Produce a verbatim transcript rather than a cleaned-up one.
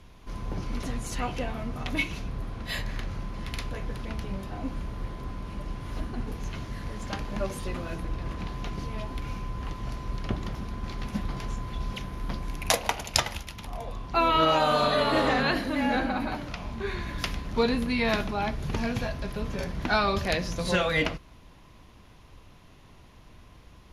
It's top down bobbing. Like the thinking tongue. It helps stabilize the camera. Yeah. Oh! Oh. Yeah. What is the uh, black? How does that a filter? Oh, okay. It's just a whole. So it.